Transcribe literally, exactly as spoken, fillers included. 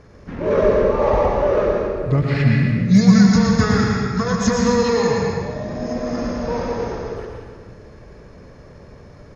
Unitate nazională!